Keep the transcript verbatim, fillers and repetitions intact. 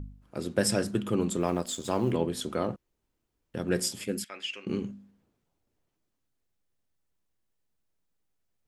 Also besser als Bitcoin und Solana zusammen, glaube ich sogar. Wir haben letzten vierundzwanzig Stunden